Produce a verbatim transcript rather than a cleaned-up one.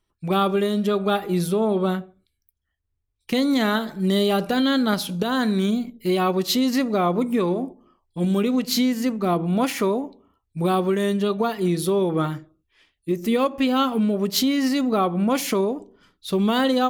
bwa buregyerwa izooba. Kenya neyatana na Sudani eya bukiizi bwa buryo omuri bukiizi bwa bumosho bwa buregyerwa izooba. Ethiopia omu bukiizi bwa bumosho, Somalia